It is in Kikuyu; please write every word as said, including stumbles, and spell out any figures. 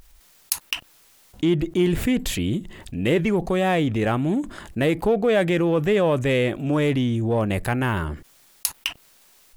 Eid-el-Fitr nĩ thigũkũ ya Ithĩramu na ĩkũngũyagĩrwo thĩ yothe mweri wonekana.